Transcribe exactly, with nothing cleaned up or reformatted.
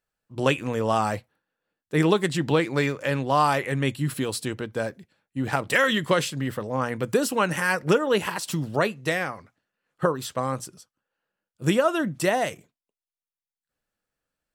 blatantly lie. They look at you blatantly and lie and make you feel stupid that you, how dare you question me for lying? But this one has literally has to write down her responses. The other day,